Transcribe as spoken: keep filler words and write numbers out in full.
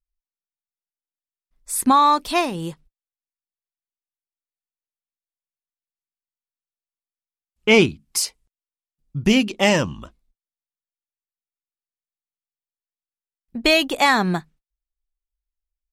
Small k. Eight. Big M. Big M.